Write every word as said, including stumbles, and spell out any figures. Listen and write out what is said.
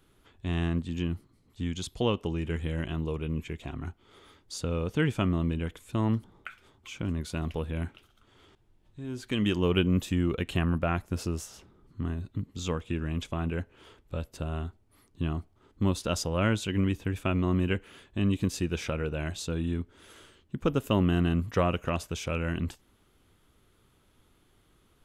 and you you just pull out the leader here and load it into your camera. So thirty-five millimeter film, I'll show an example here, is going to be loaded into a camera back. This is my Zorky rangefinder, but uh, you know, most S L Rs are going to be thirty-five millimeter, and you can see the shutter there. So you you put the film in and draw it across the shutter, and